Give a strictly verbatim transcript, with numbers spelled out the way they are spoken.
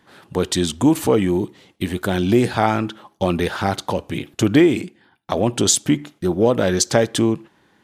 but it is good for you if you can lay hand on the hard copy. Today, I want to speak the word that is titled,